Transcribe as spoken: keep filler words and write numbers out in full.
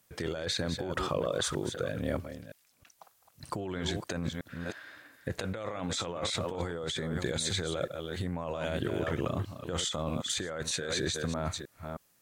tiläiseen buddhalaisuuteen ja kuulin sitten, että Dharamsalassa Pohjois-Intiassa siellä Himalajan juurilla, jossa on sijaitsee siis tämä